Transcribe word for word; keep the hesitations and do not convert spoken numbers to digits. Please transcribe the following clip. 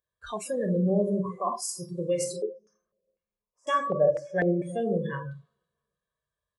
Coffin and the Northern Cross were to the westward. South of us flamed Fomalhaut.